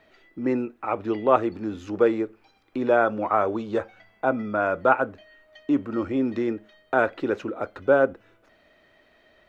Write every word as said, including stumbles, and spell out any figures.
من عبد الله بن الزبير إلى معاوية: أما بعد، ابن هند آكلة الأكباد